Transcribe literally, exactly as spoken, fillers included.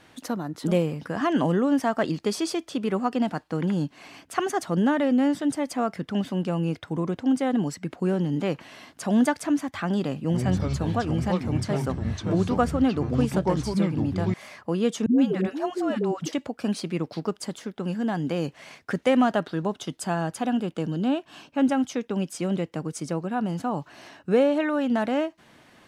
그렇죠, 많죠. 네, 그 한 언론사가 일대 씨씨티비를 확인해 봤더니 참사 전날에는 순찰차와 교통순경이 도로를 통제하는 모습이 보였는데 정작 참사 당일에 용산구청과 용산경찰서 모두가 손을 놓고 있었던 지적입니다. 어, 이에 주민들은 평소에도 추리폭행 시비로 구급차 출동이 흔한데 그때마다 불법 주차 차량들 때문에 현장 출동이 지연됐다고 지적을 하면서 왜 헬로윈 날에